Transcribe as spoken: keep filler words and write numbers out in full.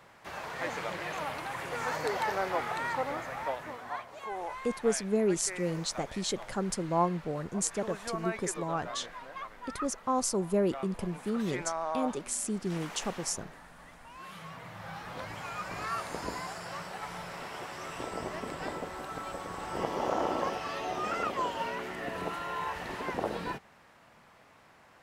It was very strange that he should come to Longbourn instead of to Lucas Lodge. It was also very inconvenient and exceedingly troublesome.